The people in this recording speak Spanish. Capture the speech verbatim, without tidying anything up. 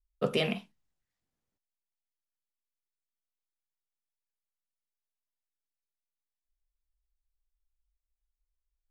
lo tiene.